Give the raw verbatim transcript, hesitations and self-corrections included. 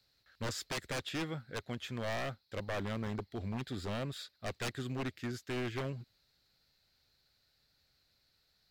Nossa expectativa é continuar trabalhando ainda por muitos anos, até que os muriquis estejam